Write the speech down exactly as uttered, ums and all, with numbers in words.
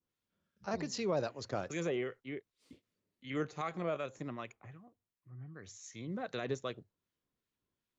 I could see why that was cut. I was gonna say you you you were talking about that scene. I'm like, I don't remember seeing that. Did I just like